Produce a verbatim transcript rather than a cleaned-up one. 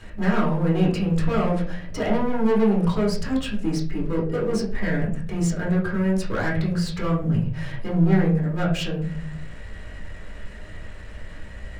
Now, in eighteen twelve, to anyone living in close touch with these people, it was apparent that these undercurrents were acting strongly and nearing an eruption.